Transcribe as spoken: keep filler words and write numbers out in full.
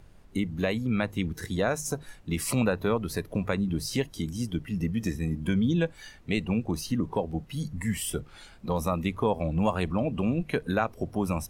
et Blahi Mateutrias, les fondateurs de cette compagnie de cirque qui existe depuis le début des années deux mille, mais donc aussi le Corbeau Pie Gus. Dans un décor en noir et blanc, donc, là propose un